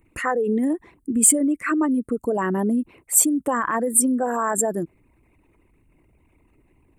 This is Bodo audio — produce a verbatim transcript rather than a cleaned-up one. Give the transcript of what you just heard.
थारैनो बिसोरनि खामानिफोरखौ लानानै सिन्ता आरो जिंगा जादों।